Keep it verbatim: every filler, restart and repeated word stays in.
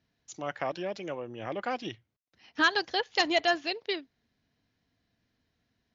Mal Kathi Hartinger bei mir. Hallo Kathi. Hallo Christian, ja, da sind wir